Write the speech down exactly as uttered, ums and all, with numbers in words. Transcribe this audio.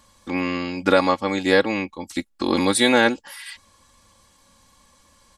un drama familiar, un conflicto emocional